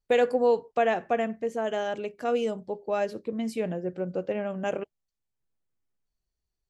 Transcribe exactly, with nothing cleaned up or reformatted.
Pero como para, para empezar a darle cabida un poco a eso que mencionas, de pronto a tener una relación.